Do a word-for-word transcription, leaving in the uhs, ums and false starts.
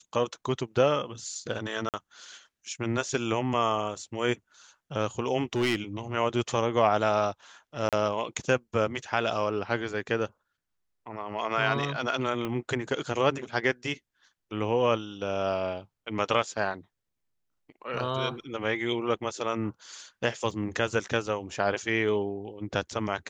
قرأت الكتب ده، بس يعني انا مش من الناس اللي هم اسمه ايه، آه، خلقهم طويل انهم يقعدوا يتفرجوا على آه، كتاب مئة حلقة ولا حاجة زي كده. انا انا يعني اه. انا انا اللي ممكن يك- يكرهني في الحاجات دي اللي هو ال- آه، المدرسة يعني. اه. لما يجي يقول لك مثلا احفظ من كذا لكذا ومش عارف ايه، وانت هتسمع